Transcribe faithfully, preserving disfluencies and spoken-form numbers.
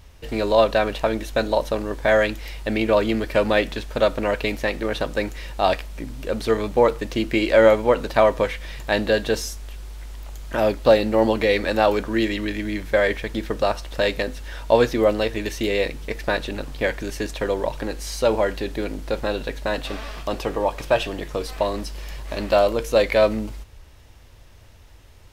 taking a lot of damage, having to spend lots on repairing, and meanwhile Yumiko might just put up an Arcane Sanctum or something, uh, observe abort the T P, or abort the tower push, and uh, just uh, play a normal game, and that would really, really be very tricky for Blast to play against. Obviously we're unlikely to see a expansion here, because this is Turtle Rock, and it's so hard to do a defended expansion on Turtle Rock, especially when you're close spawns, and uh, looks like um,